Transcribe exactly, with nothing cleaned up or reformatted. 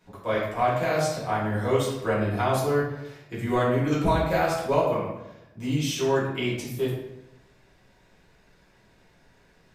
Bike Podcast. I'm your host, Brendan Hausler. If you are new to the podcast, welcome. These short eight to fifteen